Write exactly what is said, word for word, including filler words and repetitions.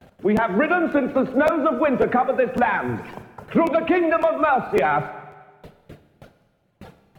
We have ridden since the snows of winter covered this land, through the kingdom of Mercia.